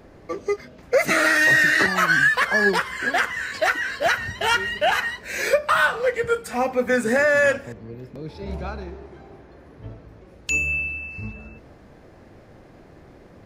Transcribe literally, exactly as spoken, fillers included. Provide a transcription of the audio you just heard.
Oh, ah, look at the top of his head. Oh shit, he got it.